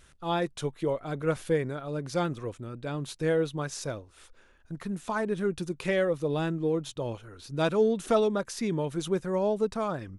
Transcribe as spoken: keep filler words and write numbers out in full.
I took your Agrafena Alexandrovna downstairs myself, and confided her to the care of the landlord's daughters, and that old fellow Maximov is with her all the time.